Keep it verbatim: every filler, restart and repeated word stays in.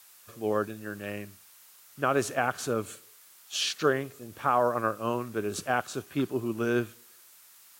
Lord, in your name, not as acts of strength and power on our own, but as acts of people who live